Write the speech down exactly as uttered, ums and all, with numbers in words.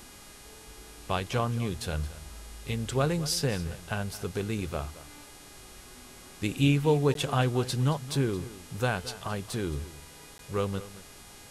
By John Newton. Indwelling Sin and the Believer. The evil which I would not do, that I do. Romans